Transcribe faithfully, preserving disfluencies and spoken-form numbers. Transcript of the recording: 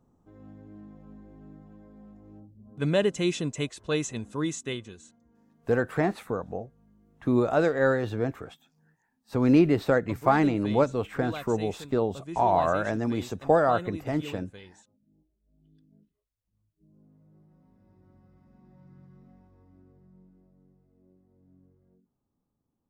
The meditation takes place in three stages that are transferable to other areas of interest. So we need to start defining phase, what those transferable skills are, and then we support our contention.